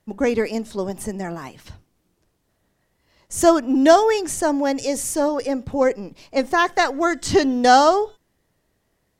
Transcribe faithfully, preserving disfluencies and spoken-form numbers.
greater influence in their life. So knowing someone is so important. In fact, that word to know